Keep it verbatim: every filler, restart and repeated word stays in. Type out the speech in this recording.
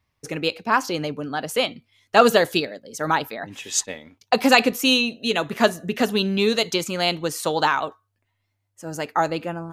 going to be at capacity and they wouldn't let us in. That was their fear, at least, or my fear. Interesting. Because I could see, you know, because because we knew that Disneyland was sold out. So I was like, are they going to